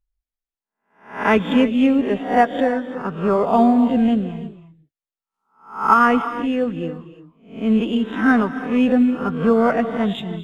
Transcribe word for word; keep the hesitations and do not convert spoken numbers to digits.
I give you the scepter of your own dominion. I seal you in the eternal freedom of your ascension.